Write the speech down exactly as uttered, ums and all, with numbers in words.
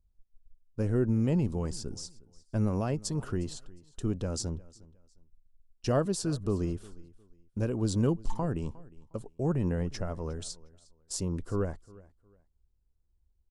They heard many voices, and the lights increased to a dozen. Jarvis's belief that it was no party of ordinary travelers seemed correct.